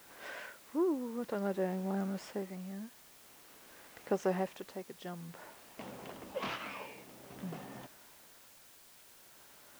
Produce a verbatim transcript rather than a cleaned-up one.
Ooh, what am I doing? Why am I saving here? Because I have to take a jump.